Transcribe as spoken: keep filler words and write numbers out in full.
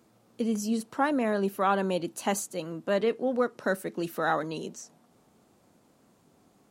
It is used primarily for automated testing, but it will work perfectly for our needs.